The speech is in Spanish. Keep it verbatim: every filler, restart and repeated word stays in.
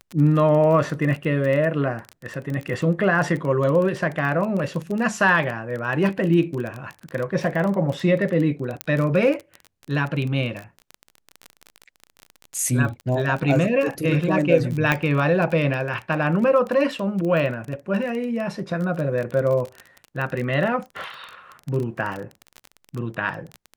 No, esa tienes que verla. Esa tienes que... Es un clásico. Luego sacaron... Eso fue una saga de varias películas. Creo que sacaron como siete películas. Pero ve la primera. Sí, La, no, la primera tu es la que, recomendación. la que vale la pena. Hasta la número tres son buenas. Después de ahí ya se echaron a perder. Pero la primera, pff, brutal. Brutal.